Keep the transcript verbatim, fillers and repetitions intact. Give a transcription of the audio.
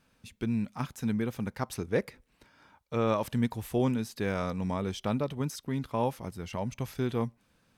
Ich bin acht Zentimeter von der Kapsel weg. Äh, auf dem Mikrofon ist der normale Standard-Windscreen drauf, also der Schaumstofffilter.